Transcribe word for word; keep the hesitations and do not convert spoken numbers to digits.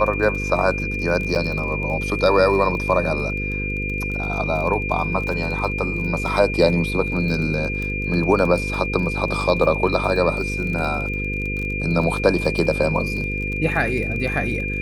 بتفرج بيها بالساعات الفيديوهات دي، يعني انا ببقى مبسوط قوي قوي وانا بتفرج على على اوروبا عامه، يعني حتى المساحات، يعني مش سيبك من ال... من البنا بس، حتى المساحات الخضراء كل حاجه بحس انها انها مختلفه كده، فاهم قصدي؟ دي حقيقة دي حقيقة